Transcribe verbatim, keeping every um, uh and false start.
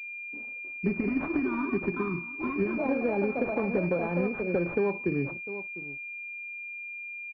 Ciències realistes contemporanis pel seu optimisme.